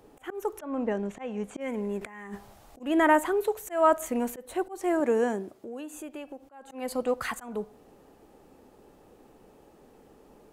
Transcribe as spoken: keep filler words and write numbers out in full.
상속 전문 변호사 유지은입니다. 우리나라 상속세와 증여세 최고세율은 오이시디 국가 중에서도 가장 높